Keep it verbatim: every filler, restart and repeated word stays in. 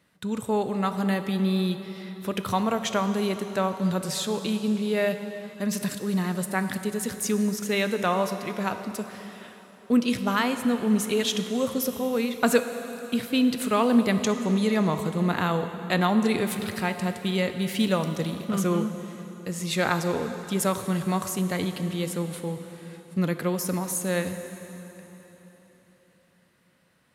durchgekommen und nachher bin ich vor der Kamera gestanden jeden Tag und habe das schon irgendwie, wenn man so gedacht, ui nein, was denken die, dass ich zu jung aussehe oder das oder überhaupt und so. Und ich weiss noch, wo mein erstes Buch rausgekommen ist, also ich finde, vor allem mit dem Job, den wir ja machen, wo man auch eine andere Öffentlichkeit hat wie, wie viele andere. Also mhm. es ist ja auch so, die Sachen, die ich mache, sind auch irgendwie so von, von einer grossen Masse